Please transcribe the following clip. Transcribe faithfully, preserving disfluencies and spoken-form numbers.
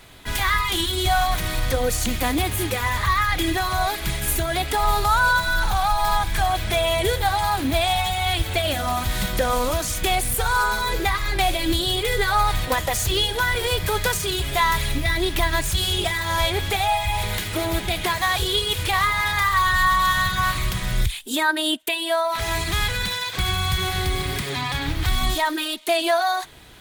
太陽とした熱があるの、それとも怒ってるのねってよ。どうしてそんな目で見るの、私悪いことした、何かし合えてこうてからいいか、やめてよやめてよ。